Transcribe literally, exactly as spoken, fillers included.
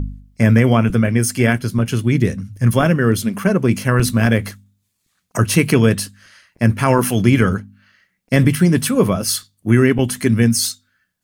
And they wanted the Magnitsky Act as much as we did. And Vladimir was an incredibly charismatic, articulate, and powerful leader. And between the two of us, we were able to convince